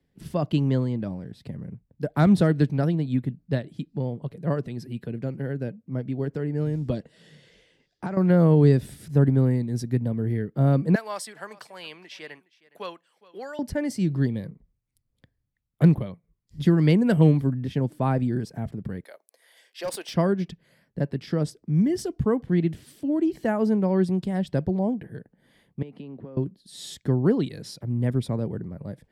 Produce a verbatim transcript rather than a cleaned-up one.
fucking million dollars, Cameron. The, I'm sorry, there's nothing that you could that he. Well, okay, there are things that he could have done to her that might be worth thirty million, but I don't know if thirty million is a good number here. Um, in that lawsuit, Herman claimed she had an quote oral tenancy agreement, unquote. She remained in the home for an additional five years after the breakup. She also charged that the trust misappropriated forty thousand dollars in cash that belonged to her, making, quote, scurrilous. I've never saw that word in my life.